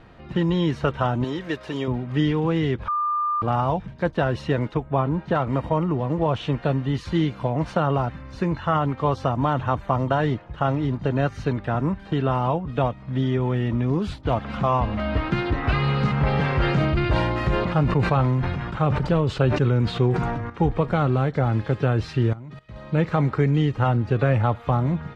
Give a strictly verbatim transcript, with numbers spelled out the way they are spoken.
ที่นี่สถานีวิทยุ วี โอ เอ ลาวกระจายเสียงทุกวันจากนครหลวงวอชิงตันดีซีของสหรัฐซึ่งท่านก็สามารถรับฟังได้ทางอินเทอร์เน็ตเช่นกันที่ ลาว ดอท วี โอ เอ นิวส์ ดอท คอม ท่านผู้ฟังข้าพเจ้าไสเจริญสุขผู้ประกาศรายการกระจายเสียงในค่ำคืนนี้ท่านจะได้รับฟัง